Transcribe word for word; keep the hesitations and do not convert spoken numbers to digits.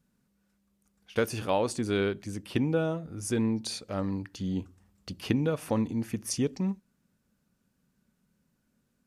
stellt sich raus, diese, diese Kinder sind ähm, die, die Kinder von Infizierten.